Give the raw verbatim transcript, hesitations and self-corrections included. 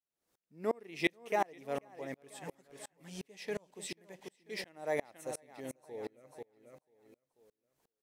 non ricercare di fare una buona impressione, ma gli piacerò così. Io c'ho una ragazza, esempio, in call,